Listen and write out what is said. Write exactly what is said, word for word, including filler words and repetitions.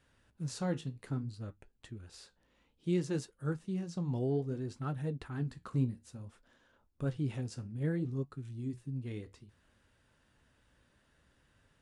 The sergeant comes up to us. He is as earthy as a mole that has not had time to clean itself, but he has a merry look of youth and gaiety.